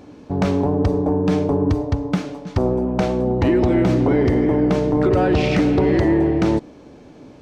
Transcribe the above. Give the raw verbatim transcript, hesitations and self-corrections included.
Білими кращими